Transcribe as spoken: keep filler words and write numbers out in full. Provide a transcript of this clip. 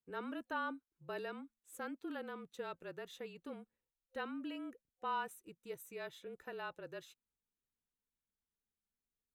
नम्रतां, बलं, सन्तुलनं च प्रदर्शयितुं टम्बलिङ्ग् पास् इत्यस्य शृङ्खला प्रदर्शिता।